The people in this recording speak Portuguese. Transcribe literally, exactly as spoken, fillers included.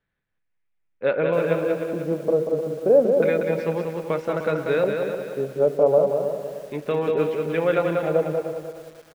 Ela, ela, ela pediu pra ser surpresa, tá ligado? Eu só vou, vou passar na casa dela. Você vai pra lá. Então eu, eu, eu dei uma olhada na casa dela.